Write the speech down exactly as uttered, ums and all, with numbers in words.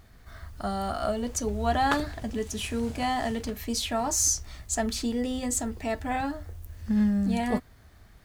uh, a little water, a little sugar, a little fish sauce, some chili and some pepper. Mm. Yeah.